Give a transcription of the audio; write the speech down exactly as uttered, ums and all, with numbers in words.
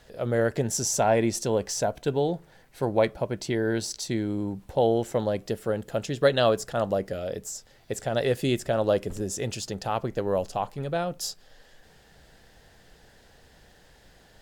American society still acceptable for white puppeteers to pull from like different countries? Right now, it's kind of like a, it's it's kind of iffy. It's kind of like it's this interesting topic that we're all talking about.